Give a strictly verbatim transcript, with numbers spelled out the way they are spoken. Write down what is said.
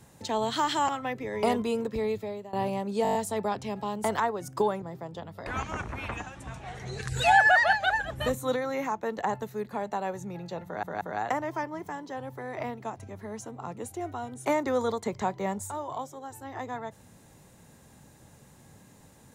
Chella, haha, on my period. And being the period fairy that I am, yes, I brought tampons. And I was going my friend Jennifer. This literally happened at the food cart that I was meeting Jennifer at. And I finally found Jennifer and got to give her some August tampons and do a little TikTok dance. Oh, also last night I got wrecked.